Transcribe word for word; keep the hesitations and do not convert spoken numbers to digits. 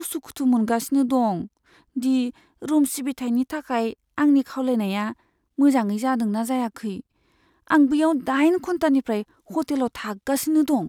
उसुखुथु मोनगासिनो दं दि रुम सिबिथायनि थाखाय आंनि खावलायनाया मोजाङै जादों ना जायाखै। आं बैयाव दाइन घन्टानिफ्राय हटेलाव थागासिनो दं।